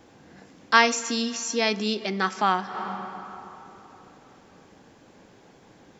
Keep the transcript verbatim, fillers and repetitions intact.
I C C I D and NAFA